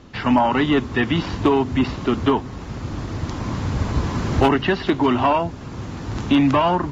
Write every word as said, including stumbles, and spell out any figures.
شماره دویست و بیست و دو. ارکستر گلها این بار